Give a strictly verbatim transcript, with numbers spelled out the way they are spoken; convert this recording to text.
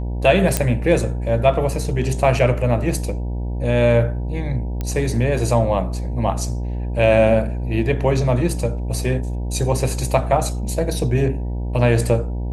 Daí, nessa minha empresa, é, dá para você subir de estagiário para analista é, em seis meses a um ano, assim, no máximo. É, e depois de analista, você, se você se destacar, você consegue subir para analista